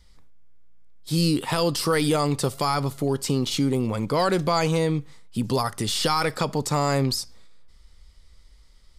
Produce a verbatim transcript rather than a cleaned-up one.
He held Trae Young to five of fourteen shooting when guarded by him. He blocked his shot a couple times.